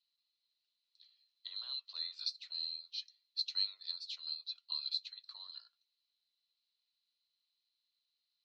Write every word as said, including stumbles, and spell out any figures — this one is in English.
A man plays a strange, stringed instrument on a street corner.